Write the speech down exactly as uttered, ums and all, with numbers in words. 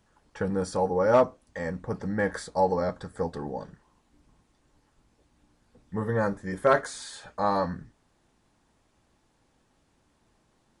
Turn this all the way up and put the mix all the way up to filter one. Moving on to the effects. Um,